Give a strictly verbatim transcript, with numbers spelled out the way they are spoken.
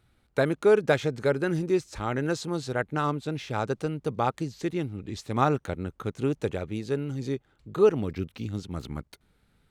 تٔمہِ کٔر دہشت گردَن ہٕنٛدِس ژھانٛڈنس منٛز رٹنہٕ آمژن شہادتن تہٕ باقٕے ذٔریعن ہُنٛد اِستعمال کرنہٕ خٲطرٕ تجاویزن ہٕنٛزِ غٲر موجوٗدگی ہٕنٛز مذمت۔